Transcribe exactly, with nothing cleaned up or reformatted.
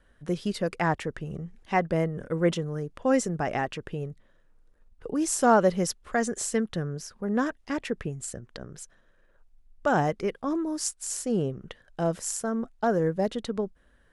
that he took atropine, had been originally poisoned by atropine, but we saw that his present symptoms were not atropine symptoms, but it almost seemed of some other vegetable